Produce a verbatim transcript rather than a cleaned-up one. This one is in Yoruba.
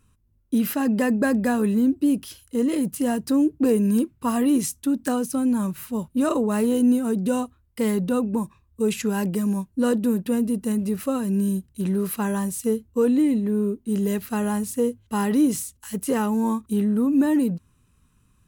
Ìfagagbága Olympic, eléyìí tí a tún ń pè ní Paris two thousand four, yóò wáyé ní ọjọ́ kẹẹ̀ẹ́dọ́gbọ̀n oṣù Agẹmọ lọ́dún twenty twenty-four ní ìlú Faransé, olú-ìlú ilẹ̀ Faransé, Paris, àti àwọn ìlú mẹ́rìndínlógún.